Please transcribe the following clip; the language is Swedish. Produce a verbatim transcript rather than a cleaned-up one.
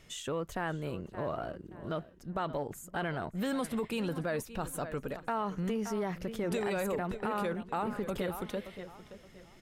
och träning och något bubbles, I don't know. Vi måste boka in lite bergspass apropå det. Ja, det är så jäkla kul. Du och jag ihop, det är kul. Ja, okej, fortsätt.